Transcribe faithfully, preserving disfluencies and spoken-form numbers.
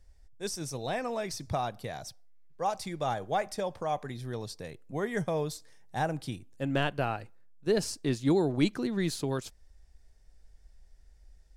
This is the Land and Legacy Podcast, brought to you by Whitetail Properties Real Estate. We're your hosts, Adam Keith and Matt Dye. This is your weekly resource.